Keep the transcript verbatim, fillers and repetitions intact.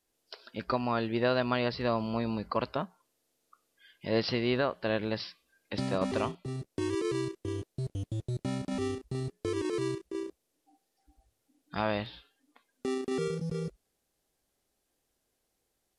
Y como el video de Mario ha sido muy muy corto, he decidido traerles este otro. A ver.